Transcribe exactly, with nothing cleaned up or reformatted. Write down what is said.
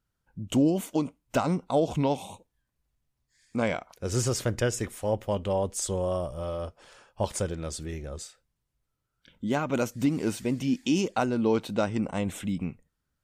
doof und dann auch noch, naja. Das ist das Fantastic Four Pendant zur äh, Hochzeit in Las Vegas. Ja, aber das Ding ist, wenn die eh alle Leute dahin einfliegen,